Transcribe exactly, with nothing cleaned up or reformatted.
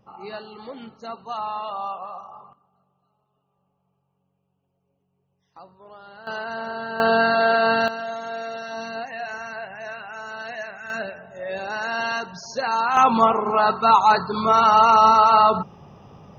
المنتظر حضرة بسام الربع بعد ما